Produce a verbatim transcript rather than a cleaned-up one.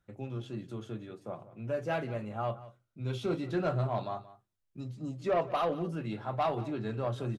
工作设计做设计就算了，你在家里面你还要你的设计真的很好吗？你你就要把屋子里还把我这个人都要设计